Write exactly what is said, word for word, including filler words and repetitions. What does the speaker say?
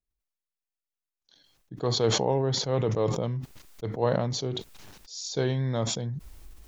"Because I've always heard about them," the boy answered, saying nothing.